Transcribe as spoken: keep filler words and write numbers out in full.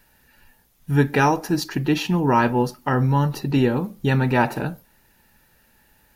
Vegalta's traditional rivals are Montedio Yamagata.